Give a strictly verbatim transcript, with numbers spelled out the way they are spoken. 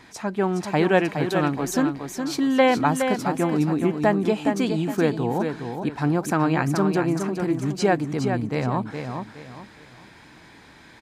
착용 자율화를 결정한 것은 실내 마스크 착용 의무 일 단계 해제 이후에도 이 방역 상황이 안정적인 상태를 유지하기 때문인데요.